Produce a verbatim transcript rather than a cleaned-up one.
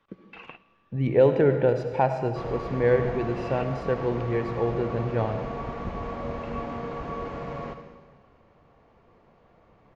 The elder Dos Passos was married with a son several years older than John.